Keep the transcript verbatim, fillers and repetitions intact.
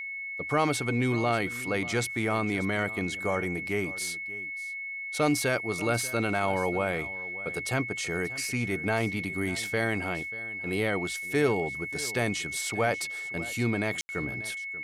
The promise of a new life lay just beyond the Americans guarding the gates. Sunset was less than an hour away, but the temperature exceeded ninety degrees Fahrenheit, and the air was filled with the stench of sweat and human excrement.